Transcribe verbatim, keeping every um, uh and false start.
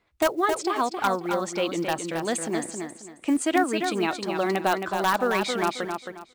that wants to help our real estate investor listeners. Consider reaching out to learn about collaboration opportunities.